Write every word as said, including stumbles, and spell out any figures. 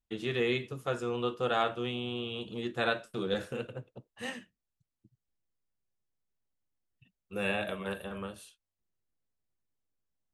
direito, fazendo um doutorado em, em literatura, né? É mais, é mais...